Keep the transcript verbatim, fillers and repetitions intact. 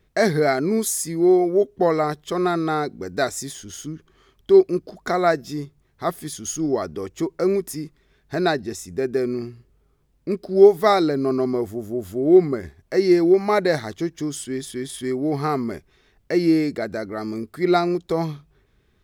Ehea nu siwo wokpɔ la tsɔna na gbedeasi susu to ŋkukala dzi hafi susu wɔa dɔ tso eŋuti hena dzesidede nu. Ŋkuwo va le nɔnɔme vovovowo me eye woma ɖe hatsotso suesuesuewo hã me eye gadagramengui la ŋutɔ